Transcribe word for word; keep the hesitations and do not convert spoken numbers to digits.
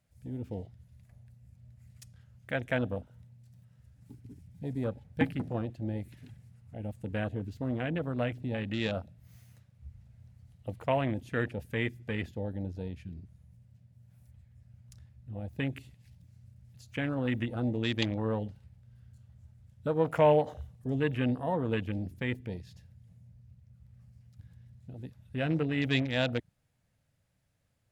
Beautiful. Got kind of a, maybe a picky point to make right off the bat here this morning. I never liked the idea of calling the church a faith-based organization. You know, I think it's generally the unbelieving world that will call religion, all religion, faith-based. You know, the, the unbelieving advocate